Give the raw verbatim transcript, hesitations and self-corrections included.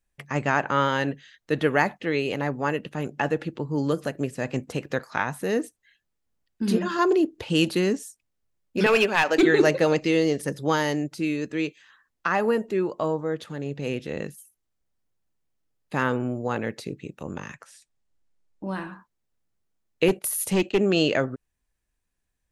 I got on the directory and I wanted to find other people who looked like me so I can take their classes. Mm-hmm. Do you know how many pages? You know, when you have like, you're like going through and it says one, two, three. I went through over twenty pages, found one or two people max. Wow. It's taken me a